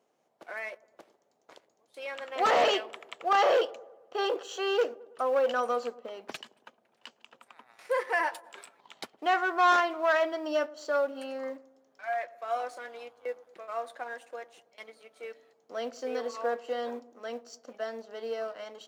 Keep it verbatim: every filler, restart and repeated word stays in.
Alright. We'll see you on the next wait, video. Wait! Wait! Pink sheep! Oh, wait, no, those are pigs. Never mind, we're ending the episode here. Alright, follow us on YouTube. Follow us Connor's Twitch and his YouTube. Links in the description. Links to Ben's video and his